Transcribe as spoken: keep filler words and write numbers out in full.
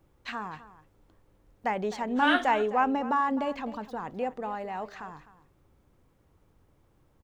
ค่ะแต่ดิฉันมั่นใจว่าแม่บ้านได้ทำความสะอาดเรียบร้อยแล้วค่ะ